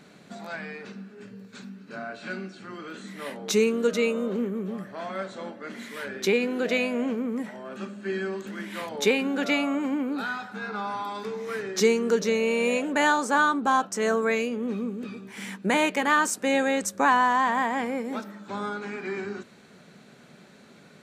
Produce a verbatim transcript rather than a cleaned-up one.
Jingle jing, jingle jing, jingle jing, jingle jing, bells on bobtail ring, making our spirits bright. What fun it is.